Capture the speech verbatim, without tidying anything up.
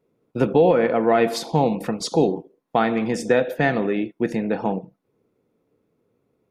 The boy arrives home from school, finding his dead family within the home.